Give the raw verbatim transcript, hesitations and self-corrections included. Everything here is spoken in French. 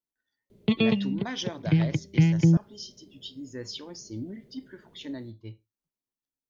L'atout majeur d'Ares est sa simplicité d'utilisation et ses multiples fonctionnalités.